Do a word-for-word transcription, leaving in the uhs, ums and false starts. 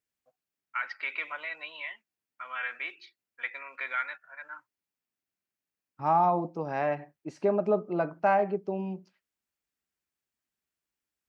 आज केके भले नहीं है हमारे बीच, लेकिन उनके गाने तो है ना। हाँ वो तो है। इसके मतलब लगता है कि तुम